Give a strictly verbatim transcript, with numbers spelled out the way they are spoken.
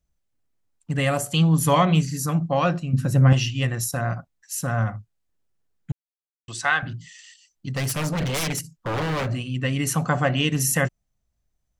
E daí elas têm os homens, eles não podem fazer magia nessa, nessa, sabe? E daí são as mulheres que podem, e daí eles são cavalheiros e certos.